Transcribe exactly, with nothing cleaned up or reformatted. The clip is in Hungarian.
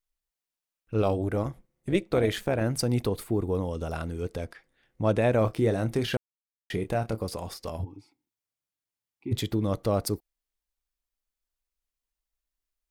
Laura. Viktor és Ferenc a nyitott furgon oldalán ültek, majd erre a kijelentésre sétáltak az asztalhoz. Kicsit unott arcuk